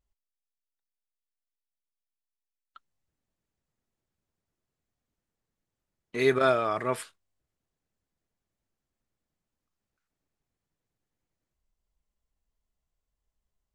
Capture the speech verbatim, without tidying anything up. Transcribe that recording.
ايه بقى عرفني.